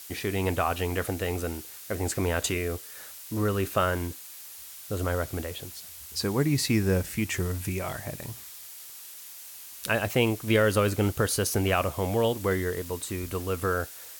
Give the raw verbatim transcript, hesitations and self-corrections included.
You're shooting and dodging different things and everything's coming at you. Really fun. Those are my recommendations. So where do you see the future of V R heading? I, I think V R is always going to persist in the out-of-home world where you're able to deliver